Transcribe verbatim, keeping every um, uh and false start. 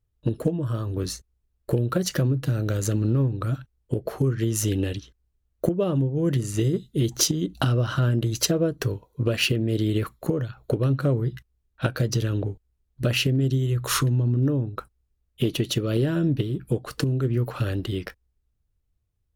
nk'omuhanguzi, konka kikamutangaza munonga okuhurira iziina rye. Kuba amuburize eki abahandiiki abato bashemereire kukora kuba nkawe, akagira ngu bashemereire kushoma munonga, ekyo kibayambe okutunga eby'okuhandiika.